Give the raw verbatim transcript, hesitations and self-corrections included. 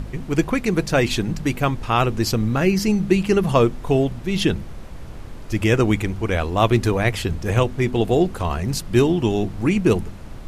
with a quick invitation to become part of this amazing beacon of hope called Vision. Together we can put our love into action to help people of all kinds build or rebuild them.